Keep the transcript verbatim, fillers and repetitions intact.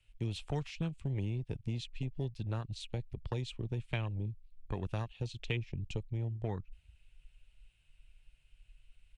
It was fortunate for me that these people did not inspect the place where they found me, but without hesitation took me on board.